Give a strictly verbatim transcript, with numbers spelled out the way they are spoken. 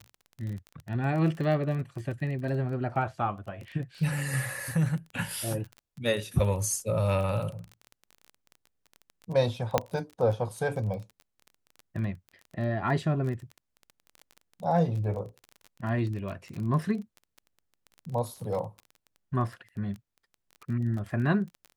مم. انا قلت بقى بدل ما انت خسرتني يبقى لازم اجيب لك واحد صعب طيب. طيب. ماشي خلاص آه... ماشي، حطيت شخصية في دماغي. تمام. آه عايشة ولا ميتة؟ عايش دلوقتي. عايش دلوقتي. مصري؟ مصري اه. مصري تمام. مم. فنان؟